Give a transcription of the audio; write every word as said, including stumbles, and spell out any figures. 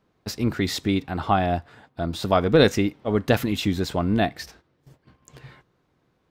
increased speed and higher um, survivability, I would definitely choose this one next.